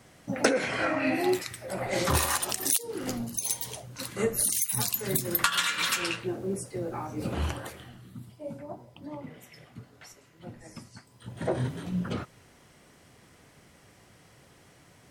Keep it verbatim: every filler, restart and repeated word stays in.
It's after the at least do an audio for it. Okay, what? No. Okay.